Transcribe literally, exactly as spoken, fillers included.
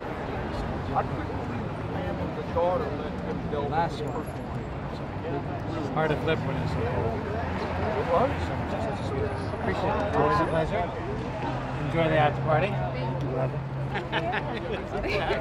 I couldn't believe the man with the daughter let him delve last one. It's hard to flip when it's so cold. It was? Appreciate it. Always a pleasure. Enjoy the after party.